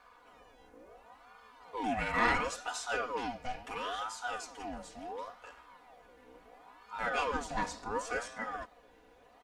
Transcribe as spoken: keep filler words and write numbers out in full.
Liberar especialmente clases que nos limiten. Hagamos las cosas bien.